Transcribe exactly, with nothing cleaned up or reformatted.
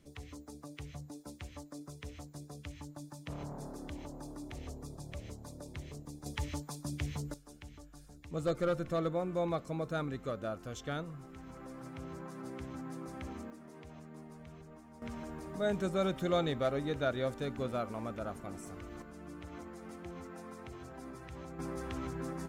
مذاکرات طالبان با مقامات امریکا در تاشکند. و انتظار طولانی برای دریافت گذرنامه در افغانستان.